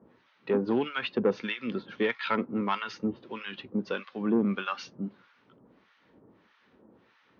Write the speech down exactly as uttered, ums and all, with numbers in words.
Der Sohn möchte das Leben des schwerkranken Mannes nicht unnötig mit seinen Problemen belasten.